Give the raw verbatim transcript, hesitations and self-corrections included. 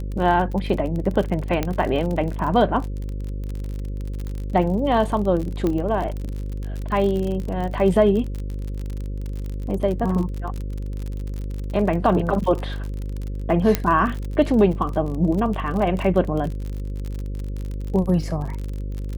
Và cũng chỉ đánh mấy cái vợt phèn phèn thôi, tại vì em đánh phá vợt lắm. Đánh uh, xong rồi chủ yếu là thay uh, thay dây ấy. Thay dây rất ừ. là em đánh toàn bị ừ. cong vợt, đánh hơi phá. Cứ trung bình khoảng tầm bốn năm tháng là em thay vợt một lần. Ui giời.